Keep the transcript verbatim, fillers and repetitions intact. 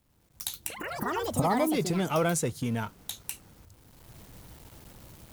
Ranar Litinin auren Sakina.